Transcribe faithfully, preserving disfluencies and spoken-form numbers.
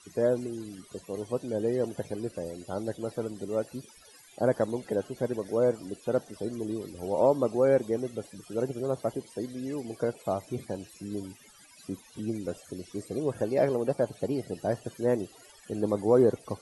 بتعمل تصرفات ماليه متخلفه. يعني انت عندك مثلا دلوقتي انا كان ممكن اشوف هاري ماجواير متشرى ب تسعين مليون. هو اه ماجواير جامد بس مش لدرجه ان انا ادفع فيه تسعين مليون، ممكن ادفع فيه خمسين ستين بس مش تسعين واخليه اغلى مدافع في التاريخ. انت عايز تقنعني ان ماجواير